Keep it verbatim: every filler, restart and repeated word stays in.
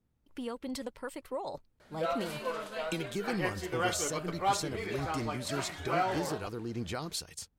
be open to the perfect role, like me. In a given month, over seventy percent of LinkedIn users don't visit other leading job sites.